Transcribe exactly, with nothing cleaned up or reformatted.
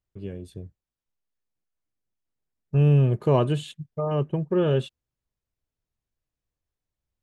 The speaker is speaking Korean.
여기야 이제. 음, 그 아저씨가 톰 크루즈 아저씨